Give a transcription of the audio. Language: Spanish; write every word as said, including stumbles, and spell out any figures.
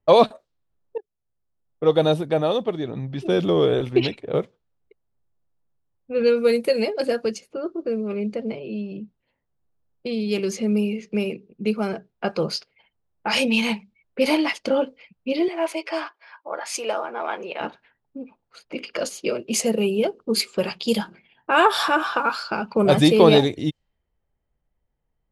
Oh, pero ganas- ganaron o perdieron. ¿Viste lo del remake? A ver. Lo vi por internet, o sea, fue chistoso porque lo vi por internet y, y el U C me, me dijo a, a todos, ay, miren, miren al troll, miren a la feca, ahora sí la van a banear. Justificación. Y se reía como si fuera Kira. Ah, ja, ja, ja, con Así H con y el. Y